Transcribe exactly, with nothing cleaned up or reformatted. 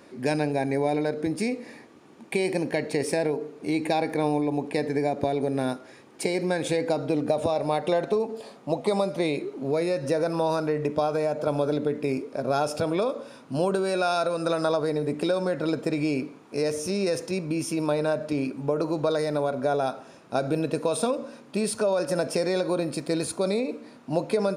ఘనంగా నివాళులర్పించి కేక్ను కట్ చేశారు. ఈ కార్యక్రమంలో ముఖ్య అతిథిగా పాల్గొన్న చైర్మన్ షేక్ అబ్దుల్ గఫార్ మాట్లాడుతూ ముఖ్యమంత్రి వైఎస్ జగన్మోహన్ రెడ్డి పాదయాత్ర మొదలుపెట్టి రాష్ట్రంలో మూడు వేల ఆరు వందల నలభై ఎనిమిది కిలోమీటర్లు తిరిగి ఎస్సీ ఎస్టీ బీసీ మైనార్టీ బడుగు బలహీన వర్గాల అభ్యున్నతి కోసం తీసుకోవాల్సిన చర్యల గురించి తెలుసుకొని ముఖ్యమంత్రి